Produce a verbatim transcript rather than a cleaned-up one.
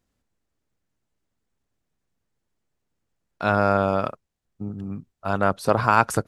آه م- انا بصراحة عكسك